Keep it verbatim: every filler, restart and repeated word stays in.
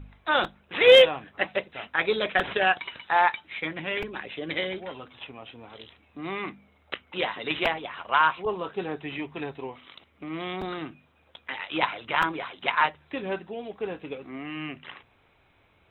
اه زين. اقول لك هسه آه شنهي مع شنهي. والله تمشي مع شنهي عريس. امم يا هلجة يا حراح. والله كلها تجي وكلها تروح. امم يا هالقام يا هالقعد. كلها تقوم وكلها تقعد. امم